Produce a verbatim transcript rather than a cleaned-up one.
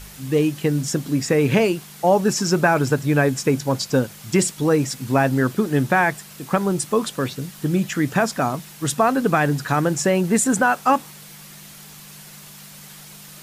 they can simply say, hey, all this is about is that the United States wants to displace Vladimir Putin. In fact, the Kremlin spokesperson, Dmitry Peskov, responded to Biden's comments saying this is not up